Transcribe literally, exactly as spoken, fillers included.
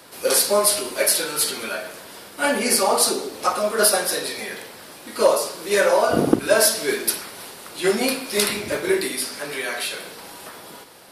the response to external stimuli. And he is also a computer science engineer, because we are all blessed with unique thinking abilities and reaction.